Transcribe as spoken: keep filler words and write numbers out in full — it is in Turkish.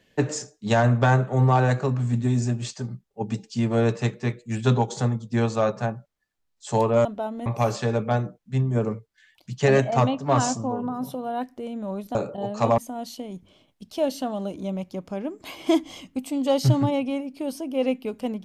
Evet, yani ben onunla alakalı bir video izlemiştim. O bitkiyi böyle tek tek yüzde doksanı gidiyor zaten. Sonra Ha, ben met parçayla ben bilmiyorum. Bir Hani kere emek tattım aslında performans onu. olarak değil mi? O yüzden O e, ve kalan mesela şey iki aşamalı yemek yaparım. Üçüncü aşamaya gerekiyorsa gerek yok. Hani